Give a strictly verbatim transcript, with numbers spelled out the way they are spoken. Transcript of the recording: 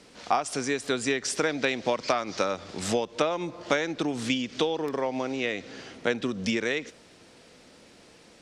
Astăzi este o zi extrem de importantă. Votăm pentru viitorul României, pentru direct